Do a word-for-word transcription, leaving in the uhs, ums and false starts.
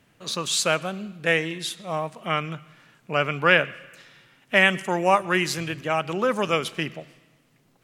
of seven days of unleavened bread. And for what reason did God deliver those people?